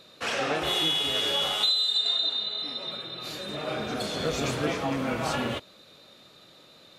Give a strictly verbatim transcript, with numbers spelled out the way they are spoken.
Das ist wirklich